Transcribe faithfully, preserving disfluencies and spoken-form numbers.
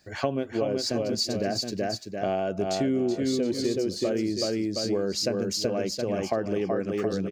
Helmut was sentenced to death. To death. To death. Uh, the two, uh, two associates, associates buddies, buddies, were sentenced to like, to like hard labor in the prison.